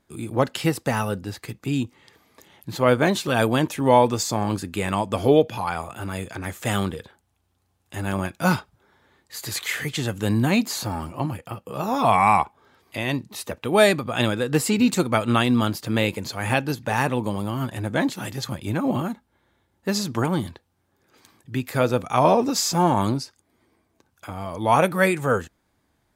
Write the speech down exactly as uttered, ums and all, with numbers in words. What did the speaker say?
what Kiss ballad this could be. And so eventually I went through all the songs again, all the whole pile, and I and I found it. And I went, oh, it's this Creatures of the Night song. Oh my, ah. Oh. And stepped away. But, but anyway, the, the C D took about nine months to make. And so I had this battle going on. And eventually I just went, you know what? This is brilliant. Because of all the songs, uh, a lot of great versions.